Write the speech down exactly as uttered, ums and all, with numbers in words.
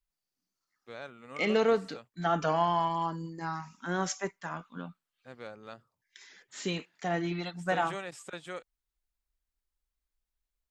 Bello, non E l'ho loro... d- vista. Madonna, è uno spettacolo. È bella. Sì, te la devi recuperare. Stagione, stagione.